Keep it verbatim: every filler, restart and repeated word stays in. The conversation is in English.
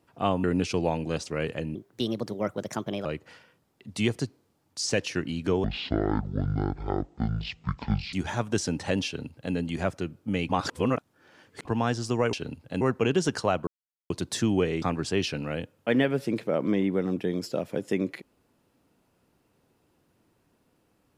um, your initial long list, right? And being able to work with a company. Like, do you have to set your ego aside when that happens? Because you have this intention, and then you have to make compromise is the right option. And but it is a collaboration. It's a two-way conversation, right? I never think about me when I'm doing stuff. I think